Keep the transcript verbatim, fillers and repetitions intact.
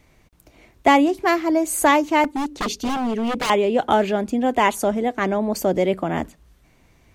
در یک مرحله سعی کرد یک کشتی نیروی دریایی آرژانتین را در ساحل غنا مصادره کند.